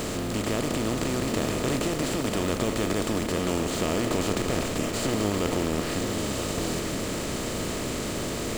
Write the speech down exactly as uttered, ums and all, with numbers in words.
Ti carichi non priorità. Richiedi subito una copia gratuita. Non sai cosa ti perdi se non la conosci.